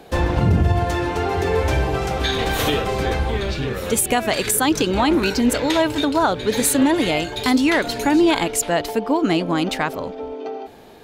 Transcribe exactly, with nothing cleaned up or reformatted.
Discover exciting wine regions all over the world with The Sommelier and Europe's premier expert for gourmet wine travel.